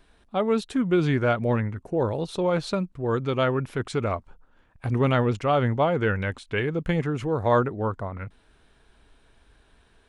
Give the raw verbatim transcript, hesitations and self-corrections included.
I was too busy that morning to quarrel, so I sent word that I would fix it up, and when I was driving by there next day, the painters were hard at work on it.